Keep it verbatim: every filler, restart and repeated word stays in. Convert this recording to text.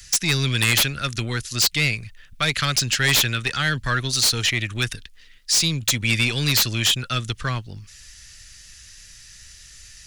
It's the elimination of the worthless gang by concentration of the iron particles associated with it seemed to be the only solution of the problem.